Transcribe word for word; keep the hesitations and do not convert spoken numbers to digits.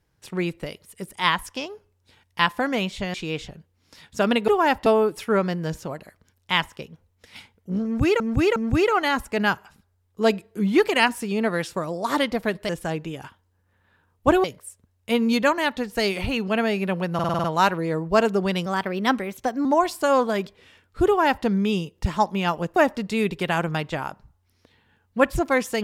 three things. It's asking, affirmation, appreciation. So I'm going to go, I have to go through them in this order. Asking. We don't, we don't, we don't ask enough. Like, you can ask the universe for a lot of different things. This idea. What do we think? And you don't have to say, hey, when am I going to win the lottery, or what are the winning lottery numbers? But more so like, who do I have to meet to help me out with what I have to do to get out of my job? What's the first thing